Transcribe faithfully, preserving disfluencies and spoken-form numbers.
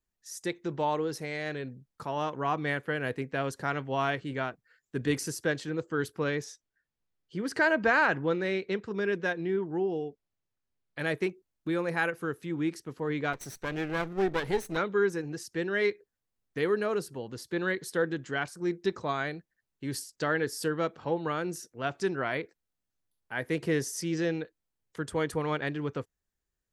stick the ball to his hand and call out Rob Manfred. And I think that was kind of why he got the big suspension in the first place. He was kind of bad when they implemented that new rule. And I think we only had it for a few weeks before he got suspended inevitably, but his numbers and the spin rate, they were noticeable. The spin rate started to drastically decline. He was starting to serve up home runs left and right. I think his season for twenty twenty-one ended with a